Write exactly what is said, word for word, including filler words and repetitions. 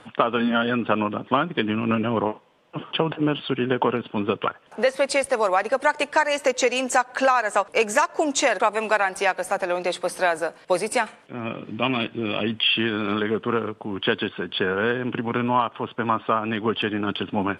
Alianța Nord-Atlantică din Uniunea Europeană făceau demersurile corespunzătoare. Despre ce este vorba? Adică, practic, care este cerința clară sau exact cum cer că avem garanția că Statele Unite își păstrează poziția? Doamna, aici, în legătură cu ceea ce se cere, în primul rând nu a fost pe masa negocierii în acest moment.